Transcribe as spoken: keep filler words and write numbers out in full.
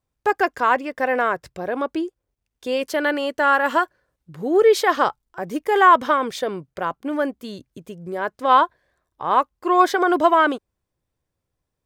व्यापककार्यकरणात् परमपि केचन नेतारः भूरिशः अधिकलाभांशं प्राप्नुवन्ति इति ज्ञात्वा आक्रोशम् अनुभवामि।